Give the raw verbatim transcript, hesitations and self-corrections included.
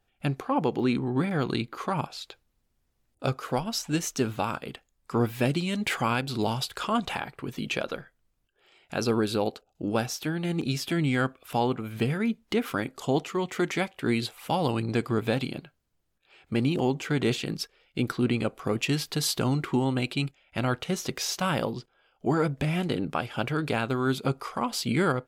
and probably rarely crossed. Across this divide, Gravettian tribes lost contact with each other. As a result, Western and Eastern Europe followed very different cultural trajectories following the Gravettian. Many old traditions, including approaches to stone tool making and artistic styles, were abandoned by hunter-gatherers across Europe